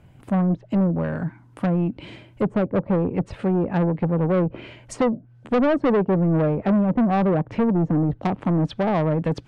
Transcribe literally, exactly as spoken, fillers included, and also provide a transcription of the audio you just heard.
farms anywhere, right? It's like, okay, it's free, I will give it away. So what else are they giving away? I mean, I think all the activities on these platforms as well, right? That's